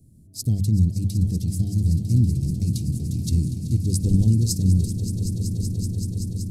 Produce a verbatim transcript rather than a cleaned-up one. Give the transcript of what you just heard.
Starting in eighteen thirty-five and ending in eighteen forty-two, it was the longest and most